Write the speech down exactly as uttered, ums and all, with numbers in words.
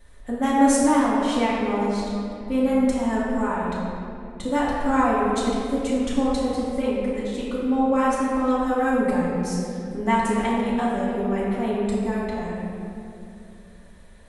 And there must now, she acknowledged, be an end to her pride, to that pride which had hitherto taught her to think that she could more wisely follow her own guidance than that of any other who might claim to guide her.